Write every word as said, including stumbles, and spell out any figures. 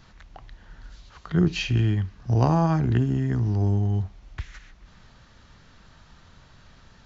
включи лалилу